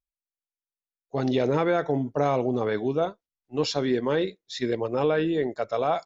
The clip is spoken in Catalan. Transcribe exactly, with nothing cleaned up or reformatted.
Quan hi anava a comprar alguna beguda, no sabia mai si demanar-la-hi en català